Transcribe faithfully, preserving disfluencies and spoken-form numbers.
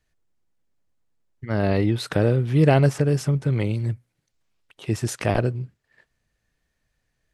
É, e os caras virar na seleção também, né? Porque esses caras